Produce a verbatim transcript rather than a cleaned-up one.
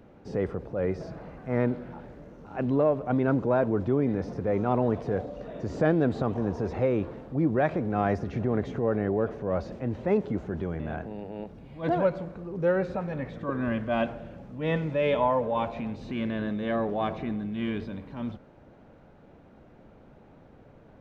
safer place. And I'd love, I mean, I'm glad we're doing this today, not only to, to send them something that says, hey, we recognize that you're doing extraordinary work for us, and thank you for doing that. Mm-hmm. What's, what's, there is something extraordinary about when they are watching C N N and they are watching the news and it comes